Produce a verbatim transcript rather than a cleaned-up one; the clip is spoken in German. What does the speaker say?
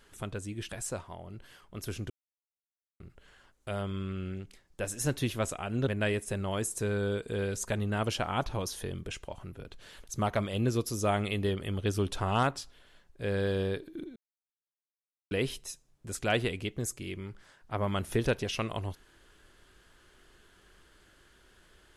Fantasiegestresse hauen und zwischendurch. Ähm, das ist natürlich was anderes, wenn da jetzt der neueste äh, skandinavische Arthouse-Film besprochen wird. Das mag am Ende sozusagen in dem, im Resultat äh, schlecht das gleiche Ergebnis geben, aber man filtert ja schon auch noch